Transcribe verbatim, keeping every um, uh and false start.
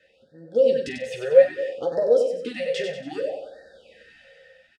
We'll dig through it, uh, but let's get into what